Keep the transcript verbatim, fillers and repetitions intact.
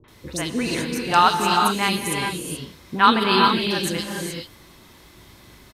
Present readers, Dog Magazine, nominated because of